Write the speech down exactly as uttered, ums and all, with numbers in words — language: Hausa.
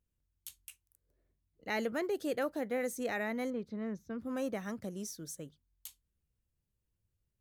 Ɗaliban da ke ɗaukar darasi a ranar Litinin sun fi mai da hankali sosai.